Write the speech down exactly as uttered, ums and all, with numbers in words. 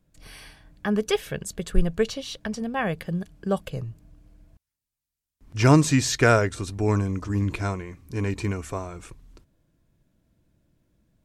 and the difference between a British and an American lock-in. John C. Skaggs was born in Greene County in eighteen oh five.